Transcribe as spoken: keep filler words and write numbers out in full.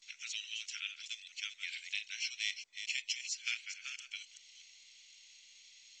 از آنها تردد محکم گرفته نشده که جز حرف حق به